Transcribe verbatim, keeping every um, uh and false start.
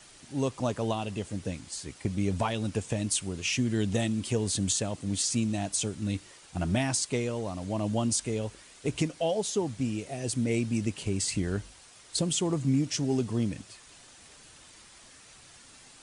look like a lot of different things. It could be a violent offense where the shooter then kills himself, and we've seen that certainly on a mass scale, on a one-on-one scale. It can also be, as may be the case here, some sort of mutual agreement.